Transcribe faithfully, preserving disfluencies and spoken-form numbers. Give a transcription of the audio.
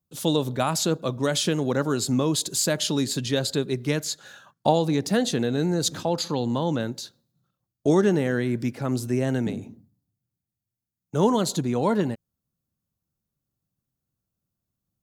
full of gossip, aggression, whatever is most sexually suggestive. It gets all the attention. And in this cultural moment, ordinary becomes the enemy. No one wants to be ordinary.